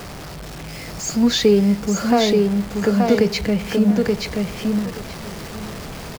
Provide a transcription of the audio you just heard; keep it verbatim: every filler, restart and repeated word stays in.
Слушай, неплохая, Слушай, неплохая, как дурочка Афина. Как дурочка Афина.